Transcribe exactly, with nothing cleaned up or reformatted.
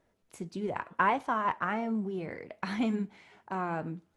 to do that. I thought I am weird. I'm, um,